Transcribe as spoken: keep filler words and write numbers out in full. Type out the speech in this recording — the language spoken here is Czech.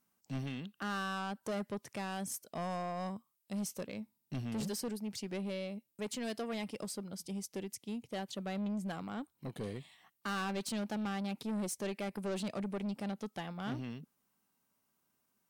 Mm-hmm. A to je podcast o historii. Mm-hmm. Takže to jsou různý příběhy. Většinou je to o nějaké osobnosti historický, která třeba je méně známá. Okay. A většinou tam má nějakýho historika jako vyloženě odborníka na to téma. Mm-hmm.